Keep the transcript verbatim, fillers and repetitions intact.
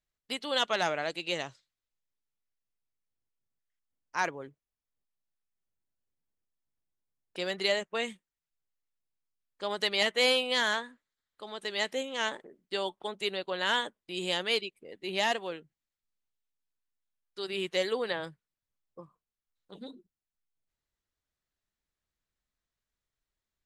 Di tú una palabra, la que quieras. Árbol. ¿Qué vendría después? Como terminaste en A, como terminaste en A, yo continué con la A, dije América, dije árbol, tú dijiste luna. Oh, ujú.